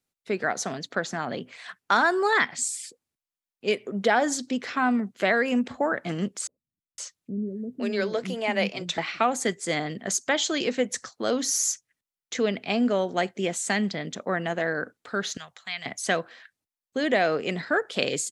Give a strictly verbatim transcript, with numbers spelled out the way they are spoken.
figure out someone's personality, unless it does become very important when you're looking at it into the house it's in, especially if it's close to an angle like the ascendant or another personal planet. So Pluto, in her case,